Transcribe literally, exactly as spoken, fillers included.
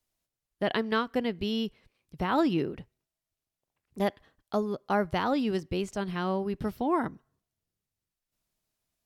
that I'm not going to be valued, that our value is based on how we perform.